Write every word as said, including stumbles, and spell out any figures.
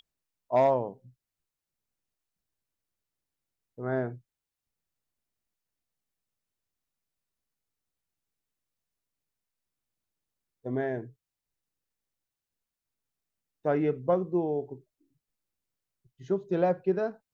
اه. تمام. تمام. طيب برضو كنت شفت لاب كده،